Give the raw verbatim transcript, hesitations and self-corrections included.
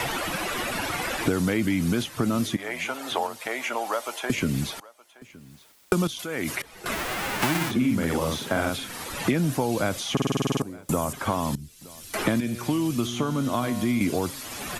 There may be mispronunciations or occasional repetitions. Repetitions. A mistake. Please email us at info at dot com and include the sermon I D or